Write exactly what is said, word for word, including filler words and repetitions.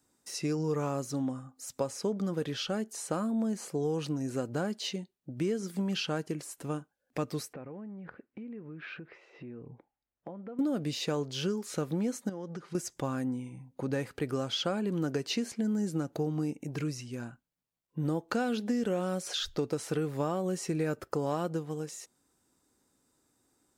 Силу разума, способного решать самые сложные задачи без вмешательства потусторонних или высших сил. Он давно обещал Джилл совместный отдых в Испании, куда их приглашали многочисленные знакомые и друзья. Но каждый раз что-то срывалось или откладывалось.